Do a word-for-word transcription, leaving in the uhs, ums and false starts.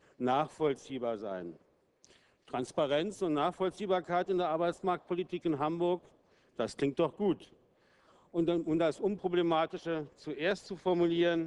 nachvollziehbar sein. Transparenz und Nachvollziehbarkeit in der Arbeitsmarktpolitik in Hamburg, das klingt doch gut. Und um das Unproblematische zuerst zu formulieren,